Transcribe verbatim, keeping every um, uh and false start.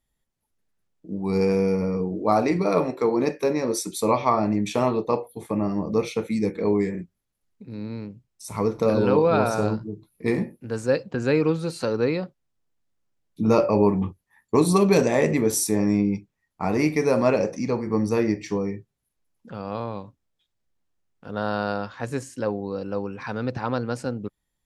و... وعليه بقى مكونات تانية، بس بصراحة يعني مش أنا اللي طبخه، فأنا ما أقدرش أفيدك أوي يعني. امم. بس حاولت ده اللي هو أوصل لك إيه. ده زي ده زي رز الصيادية. لا برضه، رز أبيض عادي بس يعني عليه كده مرقة تقيلة وبيبقى مزيت شوية. اه، انا حاسس لو لو الحمام اتعمل مثلا